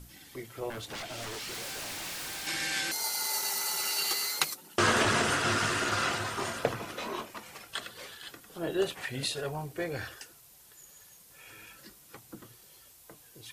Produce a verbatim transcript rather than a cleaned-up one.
We closed that out. Right, this piece I want bigger. It's